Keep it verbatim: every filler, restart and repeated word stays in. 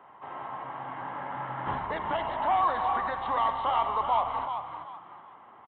It takes courage to get you outside of the box.